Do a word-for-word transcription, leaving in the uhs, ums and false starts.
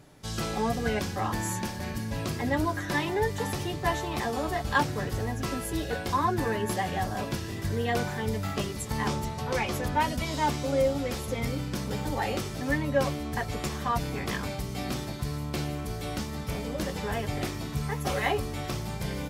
all the way across. And then we'll kind of just keep brushing it a little bit upwards, and as you can see, it ombre-rays that yellow, and the yellow kind of fades out. Alright, so I've got a bit of that blue mixed in with the white, and we're going to go at the top here now. A little bit dry up there. That's alright.